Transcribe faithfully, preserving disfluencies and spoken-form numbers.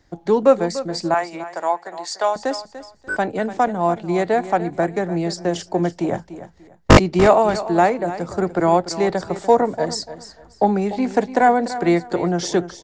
doelbewus mislei het rakende status van een van haar lede van die burgemeesterskomitee. Die D A is bly dat 'n groep raadslede gevorm is om hierdie vertrouensbreuk te ondersoek